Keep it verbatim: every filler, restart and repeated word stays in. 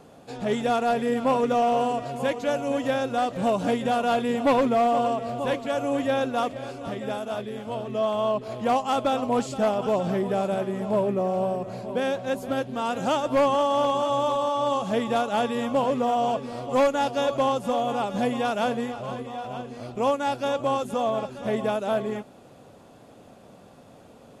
حیدر علی مولا ذکر روی لب ها، حیدر علی مولا ذکر روی لب، حیدر علی مولا یا ابل مجتبی، حیدر علی مولا به اسمت مرحبا، حیدر علی مولا رونق بازارم، حیدر علی رونق بازار، حیدر علی